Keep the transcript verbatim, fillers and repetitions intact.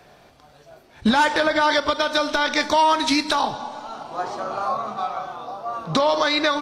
Light लगा के पता चलता है कि कौन जीता। दो महीने